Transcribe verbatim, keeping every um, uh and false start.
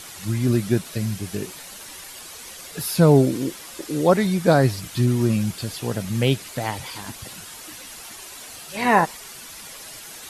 really good thing to do. So what are you guys doing to sort of make that happen? Yeah.